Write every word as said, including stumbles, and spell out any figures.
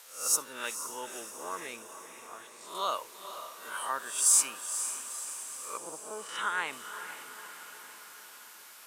something like global warming are slow and harder to see. But for the whole time